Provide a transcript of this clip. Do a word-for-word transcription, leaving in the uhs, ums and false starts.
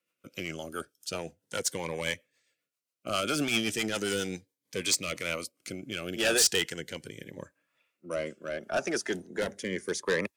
any longer. So that's going away. Uh, it doesn't mean anything other than they're just not going to have, you know, any yeah, kind of stake in the company anymore. Right, right. I think it's a good, good opportunity for Square Enix